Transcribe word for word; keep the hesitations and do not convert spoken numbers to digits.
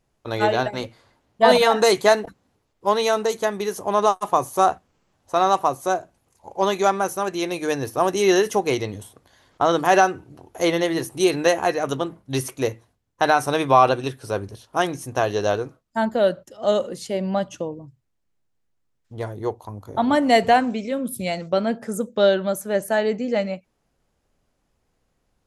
Bana geliyor. Aynen. Hani onun Ya ben, yanındayken onun yanındayken birisi ona laf atsa, sana laf atsa ona güvenmezsin ama diğerine güvenirsin. Ama diğeriyle de çok eğleniyorsun. Anladım. Her an eğlenebilirsin. Diğerinde her adımın riskli. Her an sana bir bağırabilir, kızabilir. Hangisini tercih ederdin? kanka a- şey maç olan. Ya yok kanka ya. Ama neden biliyor musun? Yani bana kızıp bağırması vesaire değil hani